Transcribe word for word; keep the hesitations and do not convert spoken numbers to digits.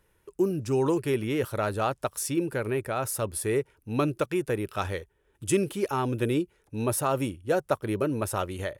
ان جوڑوں کے لیے اخراجات تقسیم کرنے کا سب سے منطقی طریقہ ہے جن کی آمدنی مساوی یا تقریباً مساوی ہے۔